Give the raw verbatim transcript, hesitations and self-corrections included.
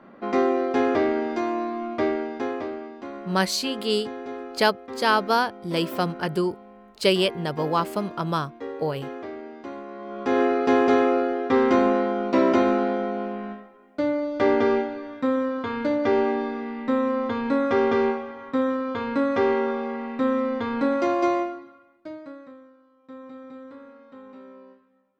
ꯃꯁꯤꯒꯤ ꯆꯞ ꯆꯥꯕ ꯂꯩꯐꯝ ꯑꯗꯨ ꯆꯌꯦꯠꯅꯕ ꯋꯥꯐꯝ ꯑꯃ ꯑꯣꯏ꯫